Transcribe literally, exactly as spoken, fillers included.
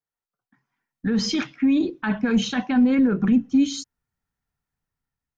Le circuit accueille chaque année le British.